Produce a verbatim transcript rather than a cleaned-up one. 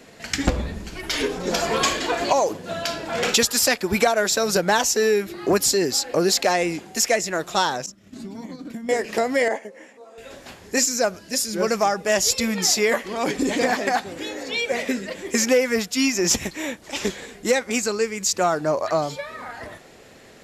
Oh, just a second. We got ourselves a massive. What's this? Oh, this guy. This guy's in our class. Come here. Come here. This is a. This is one of our best students here. His name is Jesus. Yep, he's a living star. No. Um.